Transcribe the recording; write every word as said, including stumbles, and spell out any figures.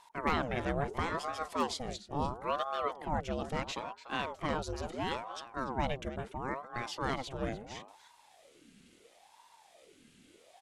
Around me there were thousands of faces, all greeting me with cordial affection, and thousands of hands, all ready to perform my slightest wish.